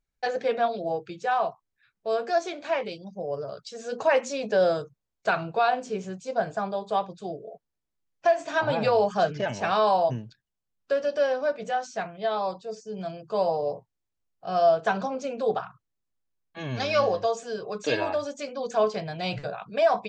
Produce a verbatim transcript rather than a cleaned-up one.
但是偏偏我比较我的个性太灵活了，其实会计的长官其实基本上都抓不住我，但是他们又哦，是这很样哦，想要，嗯，对对对，会比较想要就是能够呃掌控进度吧。那因为我嗯嗯，都是我几乎都对啦，是进度超前的那个啦，没有